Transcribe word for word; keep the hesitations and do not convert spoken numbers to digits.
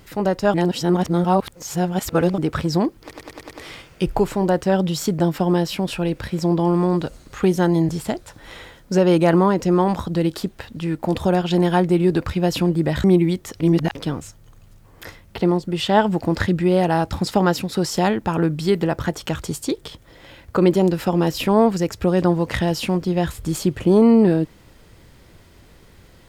fondateur des prisons et cofondateur du site d'information sur les prisons dans le monde Prison in dix-sept. Vous avez également été membre de l'équipe du contrôleur général des lieux de privation de liberté deux mille huit à deux mille quinze. Clémence Bucher, vous contribuez à la transformation sociale par le biais de la pratique artistique. Comédienne de formation, vous explorez dans vos créations diverses disciplines,